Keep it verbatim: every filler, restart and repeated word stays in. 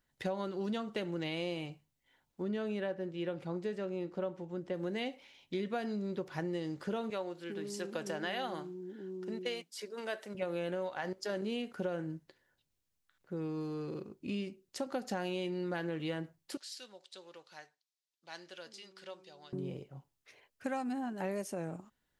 병원 운영 때문에, 운영이라든지 이런 경제적인 그런 부분 때문에 일반인도 받는 그런 경우들도 있을 음, 거잖아요. 음, 근데 음, 지금 같은 경우에는 완전히 그런 그, 이 청각 장애인만을 위한 특수 목적으로 가, 만들어진 그런 음. 병원이에요. 그러면 알겠어요.